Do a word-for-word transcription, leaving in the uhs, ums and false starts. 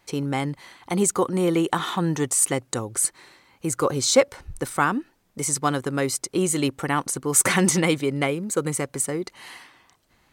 eighteen men, and he's got nearly a hundred sled dogs. He's got his ship, the Fram. This is one of the most easily pronounceable Scandinavian names on this episode.